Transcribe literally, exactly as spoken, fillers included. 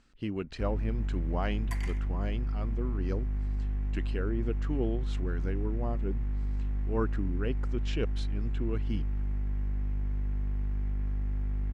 He would tell him to wind the twine on the reel, to carry the tools where they were wanted, or to rake the chips into a heap.